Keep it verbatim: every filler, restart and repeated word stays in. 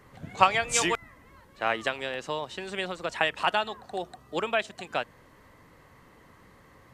광양여고. 자, 이 장면에서 신수민 선수가 잘 받아놓고 오른발 슈팅까지.